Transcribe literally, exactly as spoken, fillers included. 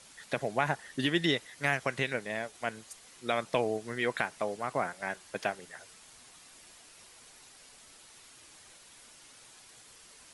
แต่ผมว่าดีไม่ดีงานคอนเทนต์แบบนี้มันเราโตมันมีโอกาสโตมากกว่างานประจำอีกนะ